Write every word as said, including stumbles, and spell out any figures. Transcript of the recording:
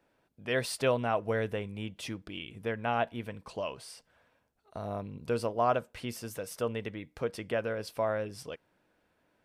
they're still not where they need to be. They're not even close. Um, there's a lot of pieces that still need to be put together as far as like